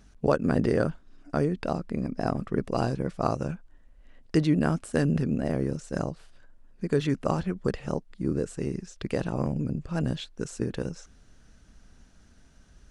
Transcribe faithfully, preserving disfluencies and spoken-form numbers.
"What, my dear, are you talking about?" replied her father. "Did you not send him there yourself, because you thought it would help Ulysses to get home and punish the suitors?"